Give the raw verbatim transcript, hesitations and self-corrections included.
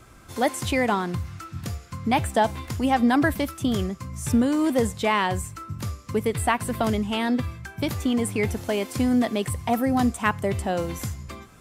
Let's cheer it on. Next up, we have number fifteen, Smooth as Jazz. With its saxophone in hand, fifteen is here to play a tune that makes everyone tap their toes.